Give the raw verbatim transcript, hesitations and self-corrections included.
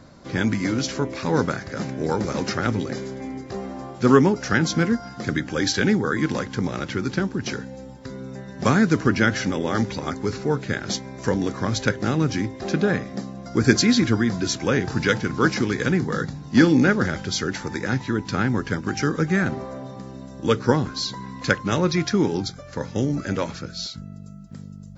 can be used for power backup or while traveling. The remote transmitter can be placed anywhere you'd like to monitor the temperature. Buy the projection alarm clock with forecast from Lacrosse Technology today. With its easy-to-read display projected virtually anywhere, you'll never have to search for the accurate time or temperature again. Lacrosse, technology tools for home and office.